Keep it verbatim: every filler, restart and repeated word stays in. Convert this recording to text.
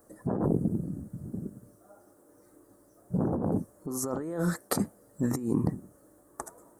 Ẓriɣ-k din.